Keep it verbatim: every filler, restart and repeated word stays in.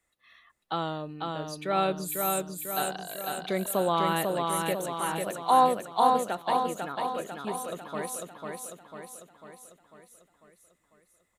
Um, um, those drugs, drugs, drugs, uh, drinks a lot, drinks a lot, skips class, like all, like all the stuff that he's not, but he's of course, of course, of course, of course, of course, of course.